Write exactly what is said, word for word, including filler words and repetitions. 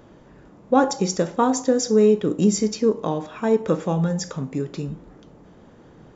What IS The fastest Way to Institute of High Performance Computing